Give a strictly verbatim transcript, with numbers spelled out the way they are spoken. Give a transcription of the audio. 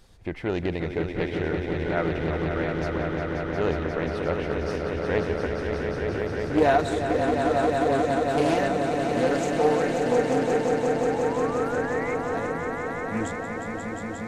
If you're truly getting a good picture of the average human brain, really the brain structure is very different. Yes, and their stories. Music.